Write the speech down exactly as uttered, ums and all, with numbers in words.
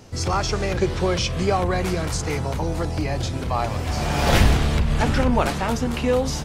Slasher Man could push the already unstable over the edge into violence. I've drawn, what, a thousand kills?